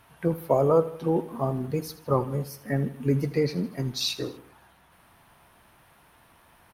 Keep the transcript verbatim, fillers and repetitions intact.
To follow through on this promise, and litigation ensued.